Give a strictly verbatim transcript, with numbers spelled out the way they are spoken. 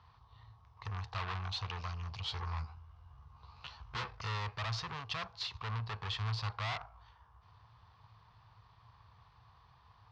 que no está bueno hacerle daño a otro ser humano. Bien, eh, para hacer un chat simplemente presionas acá